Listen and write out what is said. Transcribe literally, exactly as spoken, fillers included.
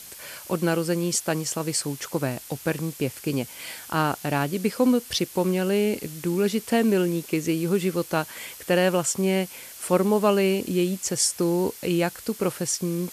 od narození Stanislavy Součkové, operní pěvkyně. A rádi bychom připomněli důležité milníky z jejího života, které vlastně formovaly její cestu, jak tu profesní,